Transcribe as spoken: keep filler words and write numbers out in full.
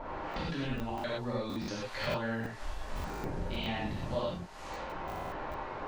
Doing a rose of color, and well,